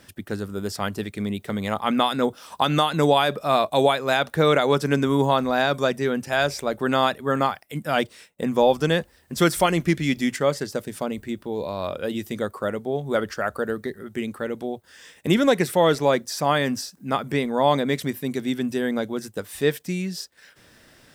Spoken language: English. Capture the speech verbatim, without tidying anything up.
because of the, the scientific community coming in. I'm not no I'm not in a white uh, a white lab coat. I wasn't in the Wuhan lab like doing tests. Like we're not we're not like involved in it. And so it's finding people you do trust. It's definitely finding people uh, that you think are credible, who have a track record of being credible. And even like as far as like science not being wrong, it makes me think of even during like was it the fifties.